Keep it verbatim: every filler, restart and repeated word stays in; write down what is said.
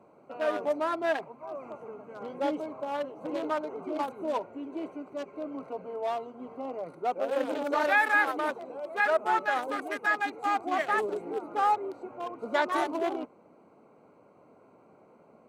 Tutaj, bo mamy! Zapytaj, nie ma legitymacji. pięćdziesiąt lat temu to było, ale nie teraz. Zapytaj, teraz! Zapytaj, co się dalej powie! Dlaczego?